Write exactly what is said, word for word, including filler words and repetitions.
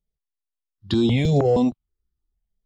Do you want